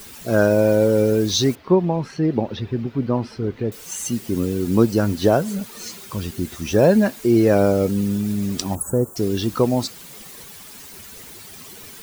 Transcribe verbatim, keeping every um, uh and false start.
Euh, j'ai commencé, bon, j'ai fait beaucoup de danse classique et modern jazz quand j'étais tout jeune, et euh, en fait, j'ai commencé